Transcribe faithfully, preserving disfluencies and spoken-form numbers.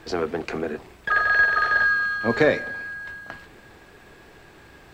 has never been committed. Okay.